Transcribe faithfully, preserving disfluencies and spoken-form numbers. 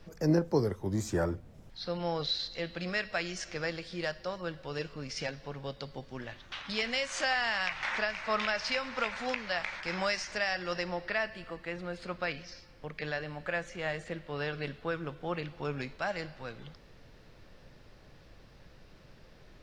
En el Poder Judicial. Somos el primer país que va a elegir a todo el Poder Judicial por voto popular. Y en esa transformación profunda que muestra lo democrático que es nuestro país, porque la democracia es el poder del pueblo, por el pueblo y para el pueblo,